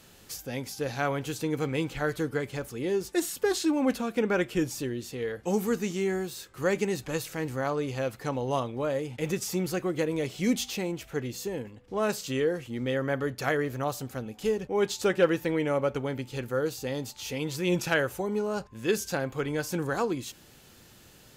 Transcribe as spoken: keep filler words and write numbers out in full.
thanks to how interesting of a main character Greg Heffley is, especially when we're talking about a kids series here. Over the years, Greg and his best friend Rowley have come a long way, and it seems like we're getting a huge change pretty soon. Last year, you may remember Diary of an Awesome Friendly Kid, which took everything we know about the Wimpy Kidverse and changed the entire formula, this time putting us in Rowley's